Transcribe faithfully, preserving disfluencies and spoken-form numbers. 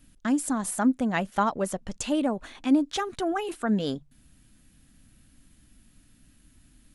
I saw something I thought was a potato, and it jumped away from me.